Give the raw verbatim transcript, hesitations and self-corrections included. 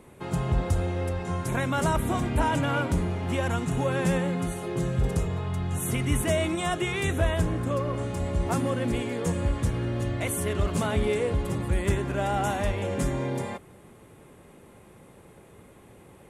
Trema la fontana di Aranjuez, si disegna di vento, amore mio, essere ormai e tu vedrai.